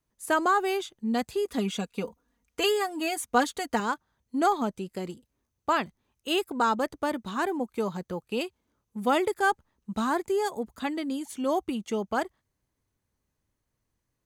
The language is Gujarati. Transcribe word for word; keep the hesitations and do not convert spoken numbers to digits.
સમાવેશ નથી થઈ શક્યો તે અંગે સ્પષ્ટતા નહોતી કરી, પણ એક બાબત પર ભાર મૂક્યો હતો કે, વર્લ્ડ કપ ભારતીય ઉપખંડની સ્લો પિચો પર